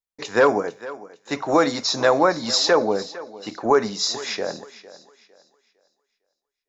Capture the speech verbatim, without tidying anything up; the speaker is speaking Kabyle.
d awal, tikwal yettnawal yessawal, tikwal yessefcal.